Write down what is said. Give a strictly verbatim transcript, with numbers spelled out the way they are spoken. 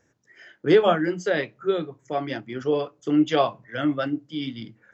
维瓦人在各个方面，比如说宗教、人文、地理、